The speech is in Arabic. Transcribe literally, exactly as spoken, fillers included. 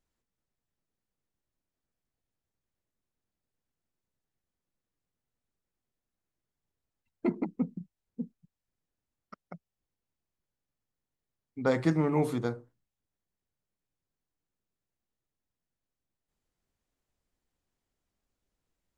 ده اكيد منوفي ده.